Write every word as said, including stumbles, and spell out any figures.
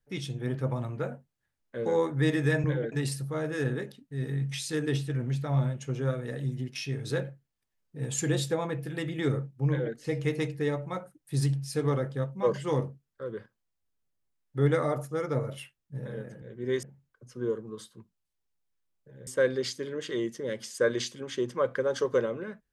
için veri tabanında Evet, o veriden evet, de istifade ederek e, kişiselleştirilmiş tamamen çocuğa veya ilgili kişiye özel e, süreç devam ettirilebiliyor. Bunu evet. tek tek de yapmak, fiziksel olarak yapmak Zor. zor. Tabii. Böyle artıları da var. E, Evet. e, Bireysel katılıyorum dostum. E, Kişiselleştirilmiş eğitim, yani kişiselleştirilmiş eğitim hakikaten çok önemli.